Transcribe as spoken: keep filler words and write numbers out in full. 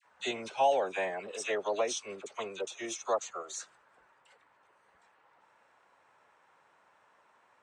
Being taller than is a relation between the two structures.